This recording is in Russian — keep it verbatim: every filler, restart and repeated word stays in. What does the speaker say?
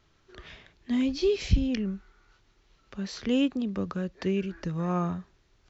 найди фильм последний богатырь два